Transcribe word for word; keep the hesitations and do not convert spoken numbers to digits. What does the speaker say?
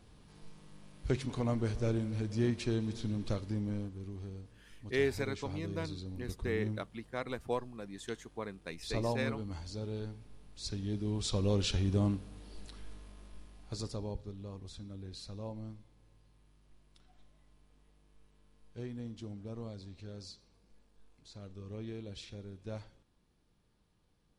Eh, se recomiendan este, aplicar la fórmula dieciocho cuarenta y seis cero. سید و سالار شهیدان حضرت ابا عبدالله الحسین علیه السلام. عین این جمله رو از یکی از سردارای لشکر ده